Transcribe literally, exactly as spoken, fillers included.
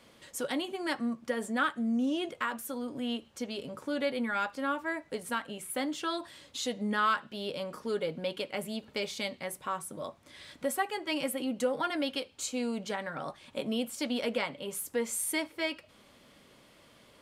So anything that m does not need absolutely to be included in your opt-in offer, it's not essential, should not be included. Make it as efficient as possible. The second thing is that you don't want to make it too general. It needs to be, again, a specific